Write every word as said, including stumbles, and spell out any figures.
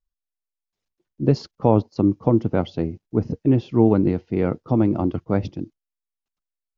This caused some controversy, with Innis Rowan the affair coming under question.